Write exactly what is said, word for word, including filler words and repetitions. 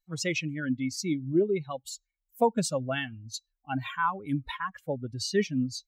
conversation here in D C really helps focus a lens on how impactful the decisions